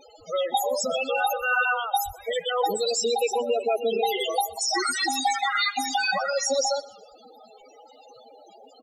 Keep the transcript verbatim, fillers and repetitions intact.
Vamos a la siguiente cumbia para Perrey.